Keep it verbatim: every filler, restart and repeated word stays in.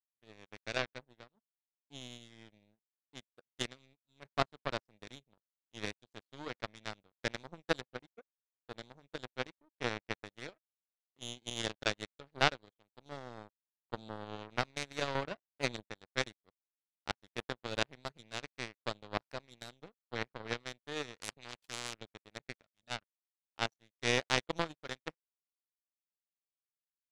eh, de Caracas, digamos, y, y t- tiene un, un espacio para senderismo, y de hecho se sube caminando. Tenemos un teleférico, tenemos un teleférico que, que te lleva, y, y el trayecto es largo, son como, como una media hora en el teleférico. Así que te podrás imaginar que cuando vas caminando, pues obviamente es mucho lo que tienes que caminar. Así que hay como diferentes.